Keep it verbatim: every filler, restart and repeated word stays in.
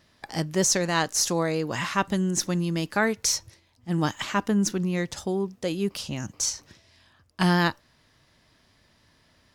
a this or that story, what happens when you make art and what happens when you're told that you can't. Uh,